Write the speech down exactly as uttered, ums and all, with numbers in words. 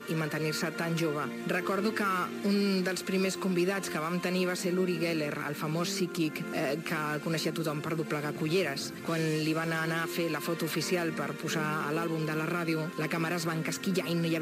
i mantenir-se tan jove. Recordo que un dels primers convidats que vam tenir va ser l'Uri Geller, el famós psíquic eh, que coneixia tothom per doblegar culleres. Quan li van anar a fer la foto oficial per posar a l'àlbum de la ràdio, la càmera es va encasquillar i no hi havia